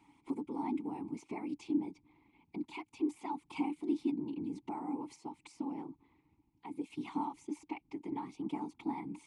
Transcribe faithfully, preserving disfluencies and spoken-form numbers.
for the blind worm was very timid, and kept himself carefully hidden in his burrow of soft soil, as if he half suspected the nightingale's plans.